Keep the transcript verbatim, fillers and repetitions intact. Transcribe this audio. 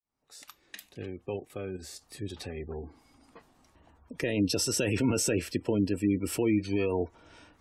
to bolt those to the table. Again, just to say from a safety point of view, before you drill,